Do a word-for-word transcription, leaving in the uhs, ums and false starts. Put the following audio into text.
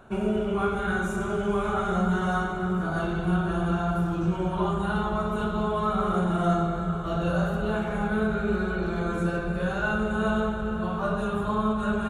وما سواها فألهمها فجورها وتقواها قد أفلح من زكاها وقد خاب